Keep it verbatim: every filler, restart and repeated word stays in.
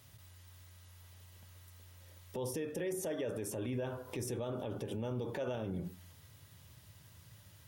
Posee tres sayas de salida que se van alternando cada año.